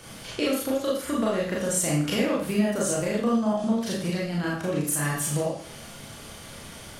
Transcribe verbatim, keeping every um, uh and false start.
И во спортот фудбалерката Сем Кер од вината за вербално малтретирање на полицаец во